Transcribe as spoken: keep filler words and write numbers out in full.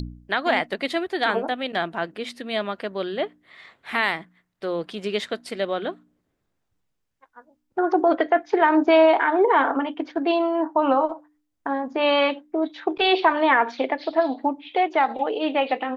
না গো, হুম, এত কিছু আমি তো বলো। জানতামই না, ভাগ্যিস তুমি আমাকে বললে। হ্যাঁ, তো কি জিজ্ঞেস করছিলে বলো। আমি তোমাকে বলতে চাচ্ছিলাম যে আমি না মানে কিছুদিন হলো আহ, যে একটু ছুটি সামনে আছে, এটা কোথাও ঘুরতে যাব এই জায়গাটা